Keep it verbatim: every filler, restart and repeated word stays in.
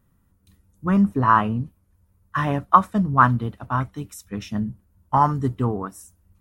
When flying, I have often wondered about the expression "on the doors".